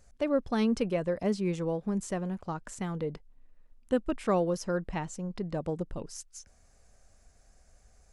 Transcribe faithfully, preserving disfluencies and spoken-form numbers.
They were playing together as usual when seven o'clock sounded. The patrol was heard passing to double the posts.